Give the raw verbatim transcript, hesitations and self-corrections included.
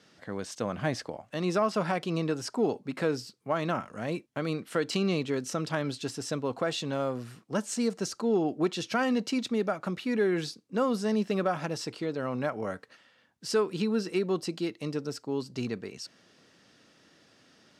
was still in high school. And he's also hacking into the school because why not, right? I mean, for a teenager, it's sometimes just a simple question of, let's see if the school, which is trying to teach me about computers, knows anything about how to secure their own network. So he was able to get into the school's database.